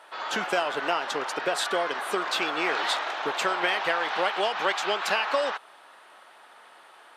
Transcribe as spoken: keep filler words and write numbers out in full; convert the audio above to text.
two thousand nine, so it's the best start in thirteen years. Return man Gary Brightwell breaks one tackle.